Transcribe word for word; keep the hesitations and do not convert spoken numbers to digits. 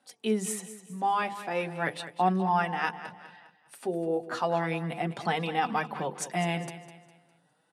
is my favourite online app for colouring and planning out my quilts, and